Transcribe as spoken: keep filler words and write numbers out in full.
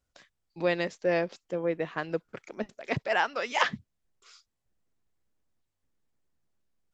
Bueno, Steph, te voy dejando porque me están esperando ya.